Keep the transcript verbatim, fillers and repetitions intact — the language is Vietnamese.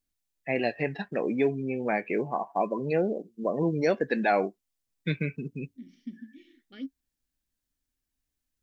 hay là thêm thắt nội dung nhưng mà kiểu họ họ vẫn nhớ, vẫn luôn nhớ về tình đầu. Bởi